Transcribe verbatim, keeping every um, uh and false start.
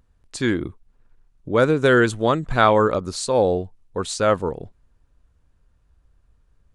two. Whether there is one power of the soul or several.